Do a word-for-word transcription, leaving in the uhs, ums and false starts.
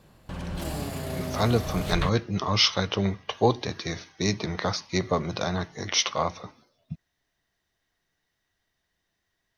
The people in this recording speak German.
Im Falle von erneuten Ausschreitungen droht der D F B dem Gastgeber mit einer Geldstrafe.